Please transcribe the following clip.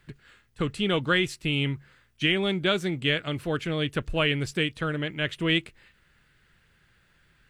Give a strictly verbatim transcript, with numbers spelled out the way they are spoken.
Totino Grace team. Jalen doesn't get, unfortunately, to play in the state tournament next week.